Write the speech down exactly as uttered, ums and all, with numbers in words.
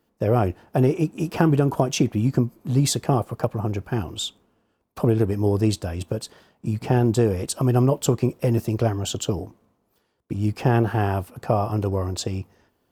their own. And it, it, it can be done quite cheaply. You can lease a car for a couple of hundred pounds, probably a little bit more these days, but you can do it. I mean, I'm not talking anything glamorous at all, but you can have a car under warranty